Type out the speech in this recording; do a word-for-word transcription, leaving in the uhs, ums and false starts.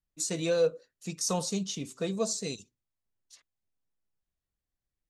seria ficção científica. E você?